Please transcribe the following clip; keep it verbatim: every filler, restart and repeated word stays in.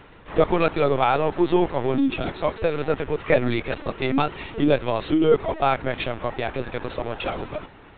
Gyakorlatilag a vállalkozók, ahol nincsenek szakszervezetek, ott kerülik ezt a témát, illetve a szülők, apák meg sem kapják ezeket a szabadságokat.